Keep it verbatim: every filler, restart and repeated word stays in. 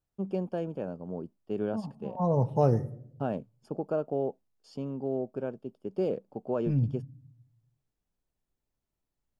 点検隊みたいなのがもう行ってるらしくて、ああ、はい。はい。そこからこう、信号を送られてきてて、ここはうん。行け